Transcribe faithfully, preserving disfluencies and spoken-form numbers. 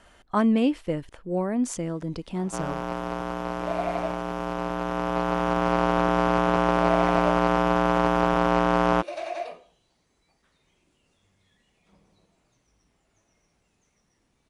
On May fifth, Warren sailed into Canso.